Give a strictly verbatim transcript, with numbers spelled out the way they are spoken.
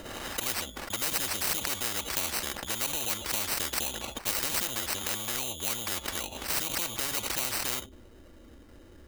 Listen, the makers of Super Beta Plastic, the number one prostate formula, are introducing a new wonder pill, Super Beta Plastic